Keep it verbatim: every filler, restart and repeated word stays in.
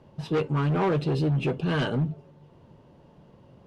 ethnic minorities in Japan